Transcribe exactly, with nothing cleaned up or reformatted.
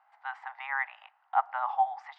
the severity of the whole situation.